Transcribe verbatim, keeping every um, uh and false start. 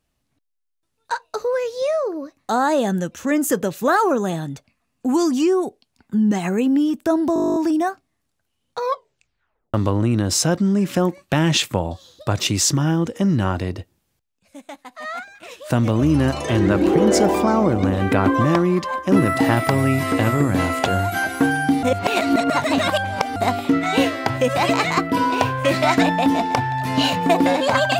Uh, who are you? I am the Prince of the Flowerland. Will you marry me, Thumbelina? Oh. Thumbelina suddenly felt bashful, but she smiled and nodded. Thumbelina and the Prince of Flowerland got married and lived happily ever after.